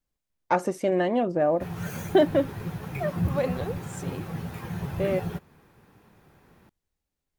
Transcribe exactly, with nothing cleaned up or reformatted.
hace cien años de ahora. Bueno, sí. Eh,